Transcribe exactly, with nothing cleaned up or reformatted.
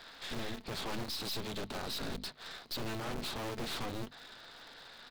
Gefallen, dass ihr wieder da seid zu einer neuen Folge von